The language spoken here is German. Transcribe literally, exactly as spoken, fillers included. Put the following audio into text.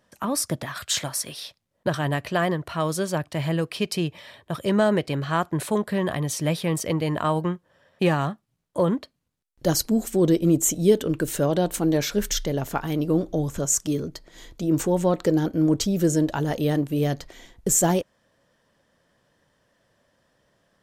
Ausgedacht, schloss ich. Nach einer kleinen Pause sagte Hello Kitty, noch immer mit dem harten Funkeln eines Lächelns in den Augen: Ja, und? Das Buch wurde initiiert und gefördert von der Schriftstellervereinigung Authors Guild. Die im Vorwort genannten Motive sind aller Ehren wert. Es sei